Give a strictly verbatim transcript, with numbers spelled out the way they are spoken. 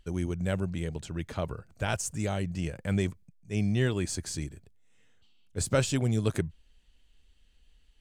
that we would never be able to recover. That's the idea, and they've they nearly succeeded, especially when you look at